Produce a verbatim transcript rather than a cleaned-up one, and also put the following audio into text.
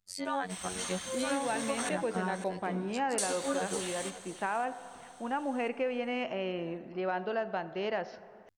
Igualmente, pues en la compañía de la doctora Julieta Aristizábal, una mujer que viene eh, llevando las banderas